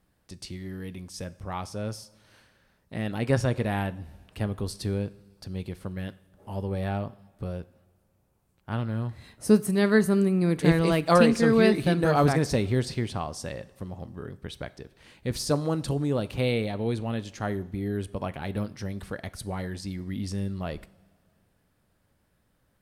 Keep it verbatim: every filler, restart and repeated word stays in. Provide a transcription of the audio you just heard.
deteriorating said process. And I guess I could add chemicals to it to make it ferment all the way out, but I don't know. So it's never something you would try if, to if, like tinker right, so with. Here, no, I was gonna say here's here's how I'll say it from a home brewing perspective. If someone told me like, hey, I've always wanted to try your beers, but like I don't drink for X, Y, or Z reason, like